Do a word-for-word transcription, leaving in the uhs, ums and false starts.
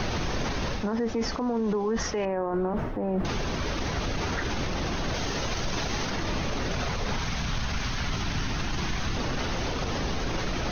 No sé si es como un dulce o no sé.